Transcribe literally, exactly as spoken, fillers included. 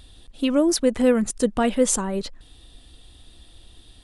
He rose with her and stood by her side.